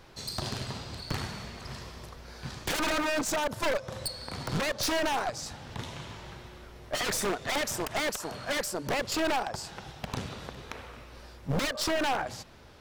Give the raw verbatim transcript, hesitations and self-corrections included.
Pivot on the inside foot. Butt, chin, eyes. Excellent, excellent, excellent, excellent. Butt, chin, eyes. Butt, chin, eyes.